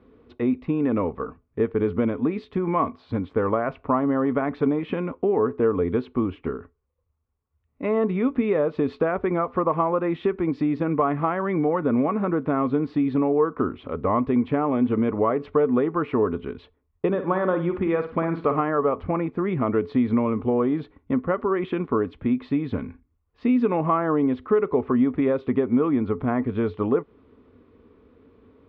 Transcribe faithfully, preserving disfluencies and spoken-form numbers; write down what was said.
eighteen and over, if it has been at least two months since their last primary vaccination or their latest booster. And U P S is staffing up for the holiday shipping season by hiring more than one hundred thousand seasonal workers, a daunting challenge amid widespread labor shortages. In Atlanta, U P S plans to hire about twenty-three hundred seasonal employees in preparation for its peak season. Seasonal hiring is critical for U P S to get millions of packages delivered.